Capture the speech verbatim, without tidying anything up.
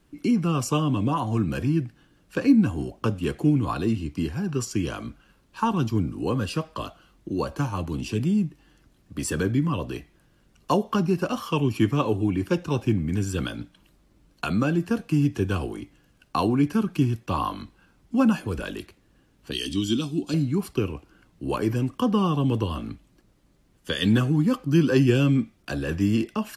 إذا صام معه المريض فإنه قد يكون عليه في هذا الصيام حرج ومشقة وتعب شديد بسبب مرضه، أو قد يتأخر شفاؤه لفترة من الزمن، أما لتركه التداوي أو لتركه الطعام ونحو ذلك فيجوز له أن يفطر. وإذا انقضى رمضان فإنه يقضي الأيام الذي أفطر